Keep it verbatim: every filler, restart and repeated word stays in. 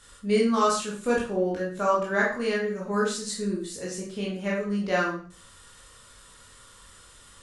Min lost her foothold and fell directly under the horse's hooves as they came heavily down.